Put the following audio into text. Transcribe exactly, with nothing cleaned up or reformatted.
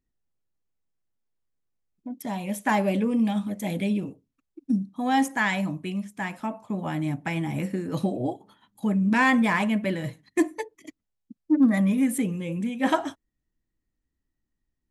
เข้าใจก็สไตล์วัยรุ่นเนาะเข้าใจได้อยู่อืมเพราะว่าสไตล์ของปิงสไตล์ครอบครัวเนี่ยไปไหนก็คือโอ้โหคนบ้านย้ายกันไปเลยอืมอันนี้คือสิ่งหนึ่งที่ก็